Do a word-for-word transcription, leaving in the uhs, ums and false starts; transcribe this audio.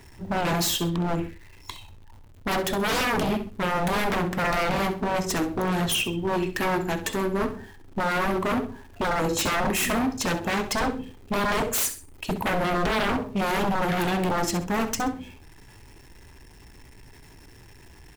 kula asubuhi. Watu wengi wa Uganda hupendelea kula chakula asubuhi kama katogo, muhogo, iliyochemshwa, chapati, millets, kikondoo, yaani maharage na chapati,